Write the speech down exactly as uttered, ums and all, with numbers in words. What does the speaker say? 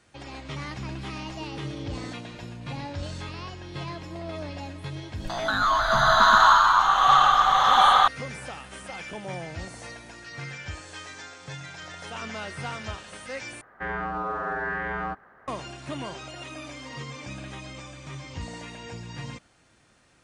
Comme ça, ça commence. Zama, Zama, six. Oh, come on.